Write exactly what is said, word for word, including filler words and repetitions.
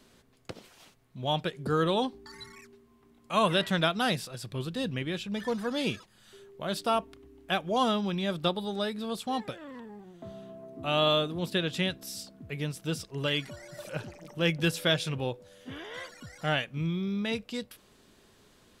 Wampet girdle. Oh, that turned out nice. I suppose it did. Maybe I should make one for me. Why stop at one when you have double the legs of a Swampet? Uh, they won't stand a chance against this leg, leg this fashionable. All right, make it